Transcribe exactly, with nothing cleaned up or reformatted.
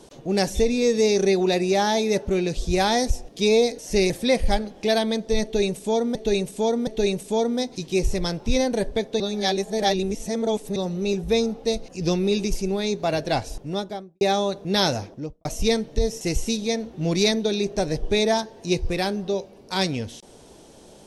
una serie de irregularidades y desprolijidades que se reflejan claramente en estos informes, estos informes, estos informes y que se mantienen respecto a doña Alessandra diciembre de dos mil veinte y dos mil diecinueve y para atrás. No ha cambiado nada. Los pacientes se siguen muriendo en listas de espera y esperando años.